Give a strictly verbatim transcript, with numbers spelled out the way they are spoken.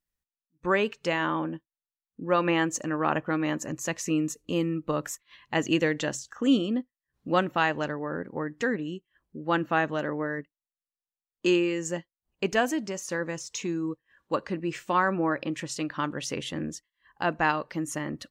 break down romance and erotic romance and sex scenes in books as either just clean, one five-letter word, or dirty, one five-letter word, is it does a disservice to what could be far more interesting conversations about consent